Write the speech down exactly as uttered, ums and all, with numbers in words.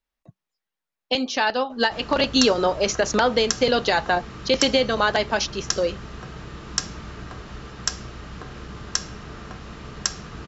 En Ĉado la ekoregiono estas maldense loĝata, ĉefe de nomadaj paŝtistoj.